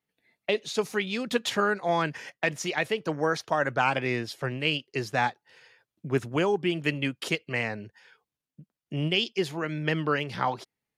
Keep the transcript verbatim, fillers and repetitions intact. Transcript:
And so for you to turn on and see, I think the worst part about it is for Nate is that with Will being the new Kit Man, Nate is remembering how